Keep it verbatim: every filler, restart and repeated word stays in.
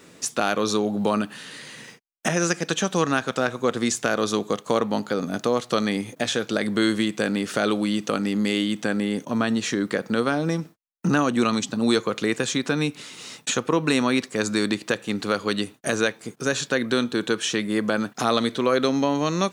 víztározókban. Ehhez ezeket a csatornákat, ágakat, víztározókat karban kellene tartani, esetleg bővíteni, felújítani, mélyíteni, a mennyiségüket növelni, ne adj Uramisten újakat létesíteni, és a probléma itt kezdődik tekintve, hogy ezek az esetek döntő többségében állami tulajdonban vannak,